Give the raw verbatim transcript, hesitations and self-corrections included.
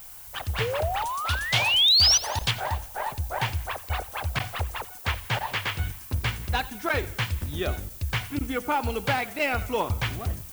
Doctor Dre. Yo. Seems to be a problem on the back dance floor. What?